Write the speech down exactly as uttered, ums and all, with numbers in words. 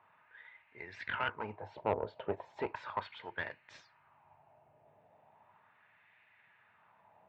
It is currently the smallest with six hospital beds.